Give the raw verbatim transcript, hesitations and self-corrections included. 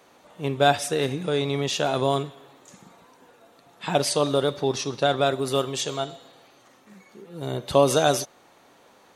این بحث احیای نیمه شعبان هر سال داره پرشورتر برگزار میشه. من تازه از